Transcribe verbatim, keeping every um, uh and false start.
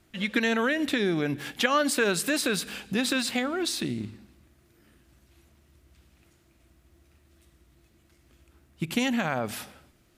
you can enter into. And John says this is, this is heresy. You can't have